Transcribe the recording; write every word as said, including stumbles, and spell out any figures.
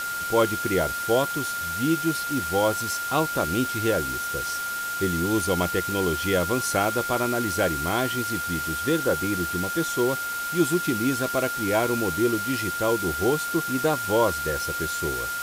Pode criar fotos, vídeos e vozes altamente realistas. Ele usa uma tecnologia avançada para analisar imagens e vídeos verdadeiros de uma pessoa e os utiliza para criar um modelo digital do rosto e da voz dessa pessoa.